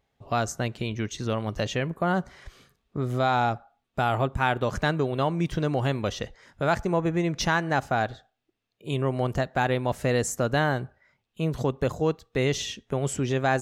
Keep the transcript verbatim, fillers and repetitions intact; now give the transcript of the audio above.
ها هستن که اینجور چیزها رو منتشر میکنن و به هر حال پرداختن به اونا میتونه مهم باشه و وقتی ما ببینیم چند نفر این رو منت... برای ما فرستادن، این خود به خود بهش به اون سوژه وزن